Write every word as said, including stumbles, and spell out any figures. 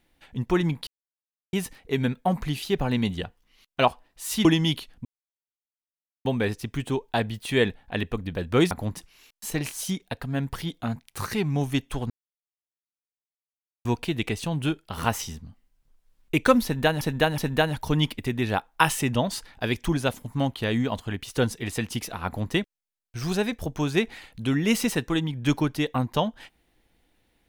Une polémique est même amplifiée par les médias. Alors, si polémique, bon ben c'était plutôt habituel à l'époque des Bad Boys, par contre, celle-ci a quand même pris un très mauvais tournant, évoquer des questions de racisme. Et comme cette dernière, cette, dernière, cette dernière chronique était déjà assez dense, avec tous les affrontements qu'il y a eu entre les Pistons et les Celtics à raconter, je vous avais proposé de laisser cette polémique de côté un temps